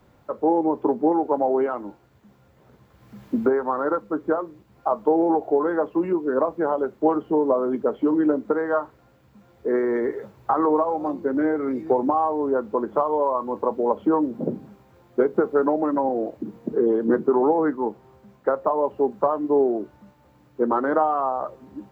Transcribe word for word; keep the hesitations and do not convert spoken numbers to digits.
a todo nuestro pueblo camagüeyano, de manera especial a todos los colegas suyos que gracias al esfuerzo, la dedicación y la entrega eh, han logrado mantener informado y actualizado a nuestra población de este fenómeno eh, meteorológico que ha estado azotando de manera